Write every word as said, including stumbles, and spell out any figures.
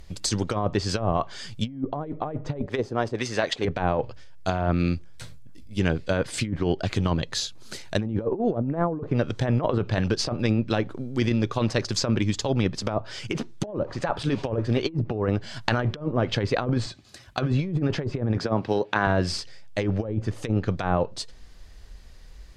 to regard this as art. You, I, I take this and I say this is actually about, um, you know, uh, feudal economics. And then you go, oh, I'm now looking at the pen not as a pen, but something like within the context of somebody who's told me it's about. It's bollocks. It's absolute bollocks, and it is boring. And I don't like Tracey. I was, I was using the Tracey Emin example as a way to think about